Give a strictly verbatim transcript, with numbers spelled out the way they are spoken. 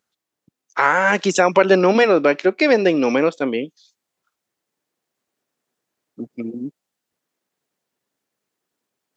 Ah, quizá un par de números, ¿va? Creo que venden números también. Ujú.